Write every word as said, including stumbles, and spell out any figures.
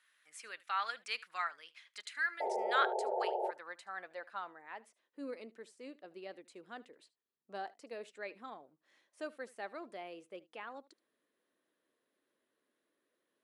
who had followed Dick Varley, determined not to wait for the return of their comrades, who were in pursuit of the other two hunters, but to go straight home. So for several days they galloped